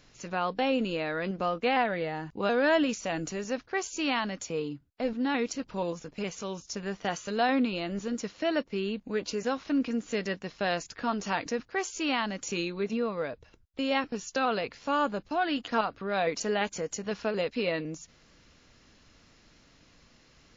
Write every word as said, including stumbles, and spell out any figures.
of Albania and Bulgaria, were early centers of Christianity. Of note are Paul's epistles to the Thessalonians and to Philippi, which is often considered the first contact of Christianity with Europe. The Apostolic Father Polycarp wrote a letter to the Philippians,